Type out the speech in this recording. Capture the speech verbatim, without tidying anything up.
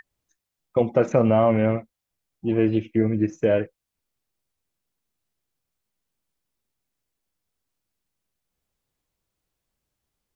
computacional mesmo, de vez de filme, de série.